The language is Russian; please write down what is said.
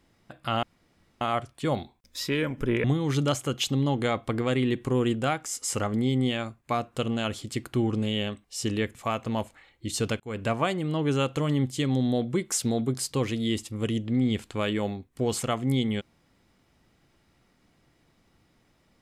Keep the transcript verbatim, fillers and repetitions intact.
А, Артём. Всем привет. Мы уже достаточно много поговорили про Redux, сравнения, паттерны архитектурные, селект атомов и все такое. Давай немного затронем тему MobX. MobX тоже есть в README в твоем по сравнению.